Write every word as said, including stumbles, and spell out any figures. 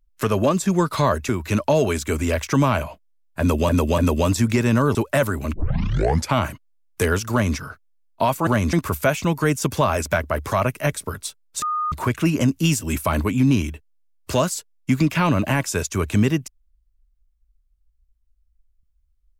For the ones who work hard, too, can always go the extra mile. And the one, the one, the ones who get in early so everyone on time. There's Grainger, offering professional-grade supplies backed by product experts, so you can quickly and easily find what you need. Plus, you can count on access to a committed